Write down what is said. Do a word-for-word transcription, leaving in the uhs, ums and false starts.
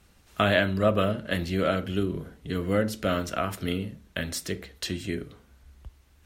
I am rubber and you are glue. Your words bounce off me and stick to you.